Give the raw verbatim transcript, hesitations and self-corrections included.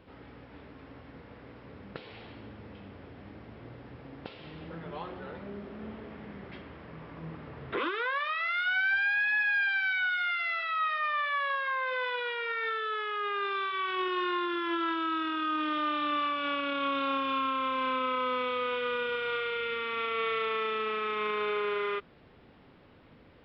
Turn it on, Johnny.